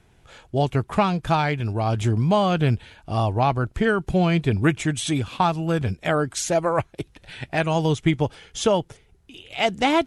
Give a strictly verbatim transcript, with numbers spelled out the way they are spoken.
Walter Cronkite and Roger Mudd and uh, Robert Pierpoint and Richard C. Hodelet and Eric Severite and all those people. So at that